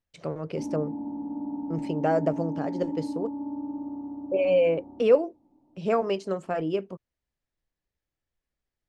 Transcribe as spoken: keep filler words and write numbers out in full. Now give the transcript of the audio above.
que é uma questão, enfim, da, da vontade da pessoa. É, eu realmente não faria, porque